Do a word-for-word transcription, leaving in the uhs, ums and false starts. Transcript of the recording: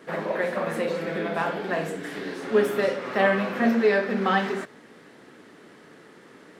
great conversations with him about the place, was that they're an incredibly open-minded